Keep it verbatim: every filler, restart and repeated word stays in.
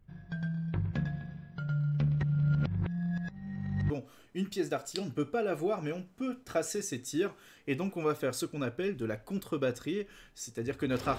Bon, une pièce d'artillerie, on ne peut pas la voir, mais on peut tracer ses tirs, et donc on va faire ce qu'on appelle de la contre-batterie, c'est-à-dire que notre